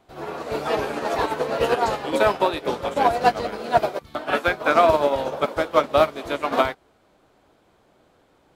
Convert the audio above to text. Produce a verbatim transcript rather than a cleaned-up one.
C'è un po' di tutto, sì. Poi la gelina, presenterò Perpetual Burn di Jason Beck.